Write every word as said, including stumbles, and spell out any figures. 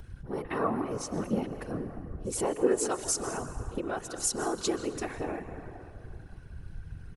My hour is not yet come, he said with a soft smile. He must have smiled gently to her.